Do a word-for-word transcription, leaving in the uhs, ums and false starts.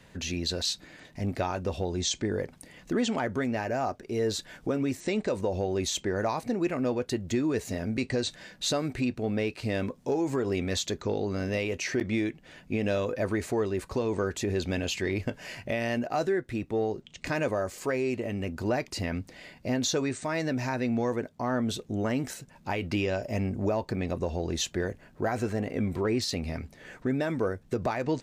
Jesus and God the Holy Spirit. The reason why I bring that up is when we think of the Holy Spirit, often we don't know what to do with him because some people make him overly mystical and they attribute, you know, every four-leaf clover to his ministry. And other people kind of are afraid and neglect him. And so we find them having more of an arm's length idea and welcoming of the Holy Spirit rather than embracing him. Remember, the Bible